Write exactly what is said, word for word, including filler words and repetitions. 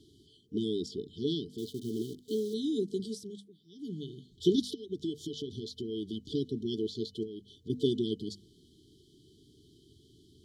Maria's here. Hello, thanks for coming in. Hello, thank you so much for having me. So let's start with the official history, the Parker Brothers history, what they'd like us